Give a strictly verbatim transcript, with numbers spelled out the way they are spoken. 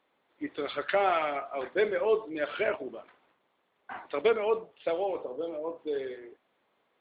התרחקה הרבה מאוד מאחרי החורבן. הרבה מאוד צרות, הרבה מאוד